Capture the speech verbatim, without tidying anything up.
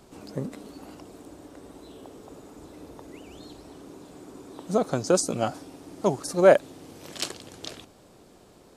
I think. It's not consistent enough. Oh, look at that.